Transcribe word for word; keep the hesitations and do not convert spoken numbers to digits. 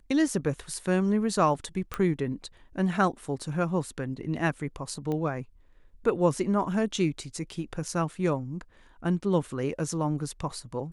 Elizabeth was firmly resolved to be prudent and helpful to her husband in every possible way. But was it not her duty to keep herself young and lovely as long as possible?